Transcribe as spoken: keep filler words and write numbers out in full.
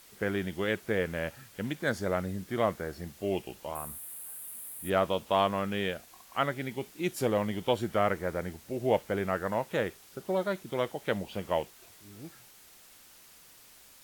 peli niin kuin etenee ja miten siellä niihin tilanteisiin puututaan. Ja tota, no niin, ainakin niin kuin itselle on niin kuin tosi tärkeää niin kuin puhua pelin aikana, no okei, se tulee, kaikki tulee kokemuksen kautta. Mm-hmm.